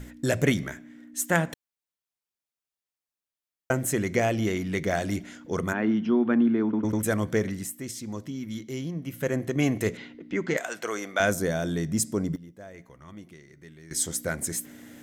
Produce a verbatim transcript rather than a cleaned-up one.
La prima, state legali e illegali. Ormai i giovani le utilizzano per gli stessi motivi e indifferentemente, più che altro in base alle disponibilità economiche delle sostanze.